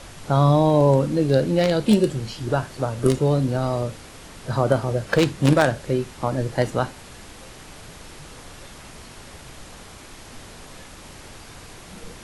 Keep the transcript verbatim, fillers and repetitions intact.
然后那个应该要定一个主题吧，是吧？比如说你要，好的好的，可以，明白了，可以，好，那就开始吧。